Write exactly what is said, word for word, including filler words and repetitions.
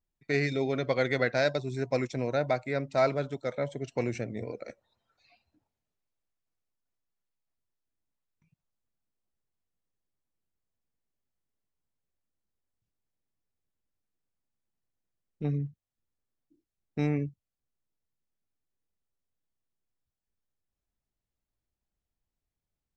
पे ही लोगों ने पकड़ के बैठा है, बस उसी से पोल्यूशन हो रहा है, बाकी हम साल भर जो कर रहे हैं उससे कुछ पोल्यूशन नहीं हो रहा है। हम्म। हम्म।